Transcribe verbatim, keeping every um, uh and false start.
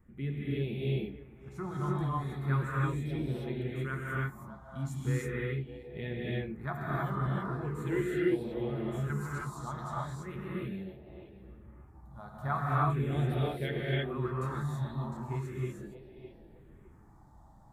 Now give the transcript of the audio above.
Be at the game. I certainly don't think the California team is making a track track East Bay, and, and you have to remember what series going on. San Francisco Giants playing. Cal Cal, Cal, Cal, Cal, Cal, Cal, Cal,